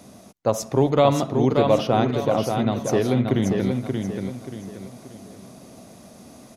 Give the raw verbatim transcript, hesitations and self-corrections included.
Das Programm, das Programm wurde wahrscheinlich, wurde wahrscheinlich aus finanziellen, aus finanziellen Gründen. Gründen.